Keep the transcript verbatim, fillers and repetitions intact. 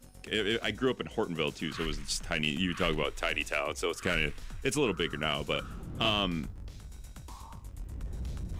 It, it, I grew up in Hortonville too, so it was just tiny. You talk about tiny town, so it's kind of it's a little bigger now, but um,